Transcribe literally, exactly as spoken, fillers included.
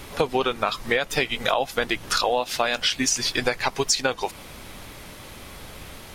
wurde nach mehrtägigen aufwendigen Trauerfeiern schließlich in der Kapuzinergruft